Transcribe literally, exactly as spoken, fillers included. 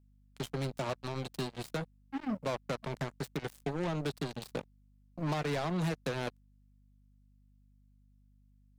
som inte hade någon betydelse. Mm. Bara för att de kanske skulle få en betydelse. Marianne hette den här